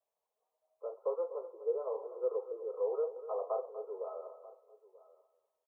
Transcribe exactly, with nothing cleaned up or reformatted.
Tan sols es consideren alguns garrofers i roures a la part més ovalada.